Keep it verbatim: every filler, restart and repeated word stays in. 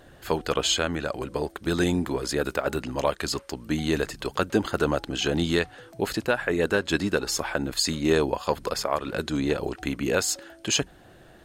فوترة الشاملة أو البلك بيلينج، وزيادة عدد المراكز الطبية التي تقدم خدمات مجانية، وافتتاح عيادات جديدة للصحة النفسية، وخفض أسعار الأدوية أو البي بي اس تشكل